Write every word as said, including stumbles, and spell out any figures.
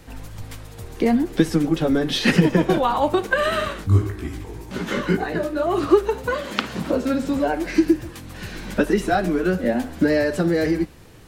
Gerne. Bist du ein guter Mensch? Wow. Good people. I don't know. Was würdest du sagen? Was ich sagen würde? Ja. Naja, jetzt haben wir ja hier